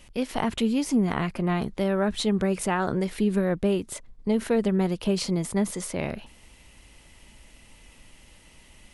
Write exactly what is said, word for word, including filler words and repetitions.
If after using the aconite the eruption breaks out and the fever abates, no further medication is necessary.